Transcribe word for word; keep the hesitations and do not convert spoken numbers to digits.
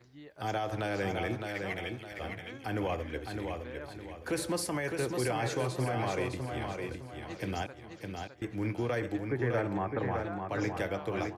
ആരാധനാലയങ്ങളിൽ നഗരങ്ങളിൽ അനുവാദം ലഭിച്ചു. അനുവാദം ക്രിസ്മസ് സമയത്ത് ഒരു ആശ്വാസമായി മാറിയിരിക്കുകയാണ്. എന്നാൽ എന്നാൽ മുൻകൂറായി ബുക്ക് ചെയ്താൽ മാത്രമാണ് പള്ളിക്കകത്തുള്ള